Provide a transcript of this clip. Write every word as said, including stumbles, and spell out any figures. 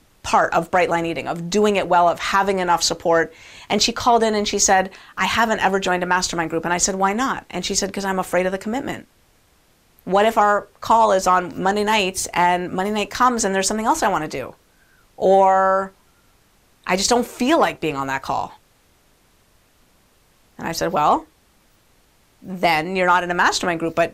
part of Bright Line Eating, of doing it well, of having enough support. And she called in and she said, I haven't ever joined a mastermind group. And I said, why not? And she said, because I'm afraid of the commitment. What if our call is on Monday nights and Monday night comes and there's something else I want to do? Or I just don't feel like being on that call. And I said, well, then you're not in a mastermind group, but